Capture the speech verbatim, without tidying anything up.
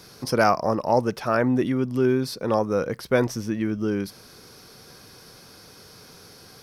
it out on all the time that you would lose and all the expenses that you would lose.